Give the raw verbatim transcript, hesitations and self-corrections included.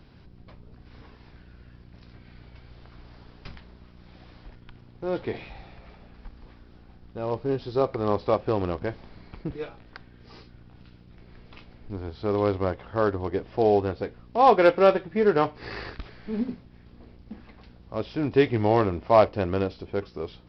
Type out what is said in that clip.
Okay. Now we'll finish this up and then I'll stop filming, okay? Yeah. This, otherwise my card will get full and it's like, oh, gotta put it on the computer now. It shouldn't take you more than five, ten minutes to fix this.